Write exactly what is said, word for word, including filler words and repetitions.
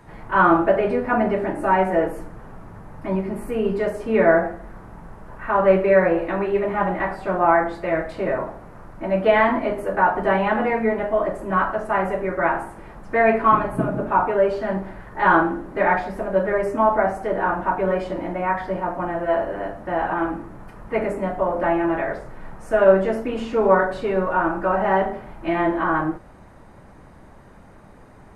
Um, but they do come in different sizes. And you can see just here how they vary. And we even have an extra large there too. And again, it's about the diameter of your nipple. It's not the size of your breasts. It's very common. Some of the population, um, they're actually some of the very small-breasted um, population, and they actually have one of the, the, the um, thickest nipple diameters. So just be sure to um, go ahead and um,